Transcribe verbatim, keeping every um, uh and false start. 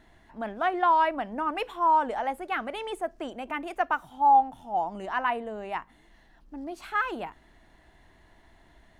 เหมือนลอยๆเหมือนนอนไม่พอหรืออะไรสักอย่างไม่ได้มีสติในการที่จะประคองของหรืออะไรเลยอ่ะมันไม่ใช่อ่ะ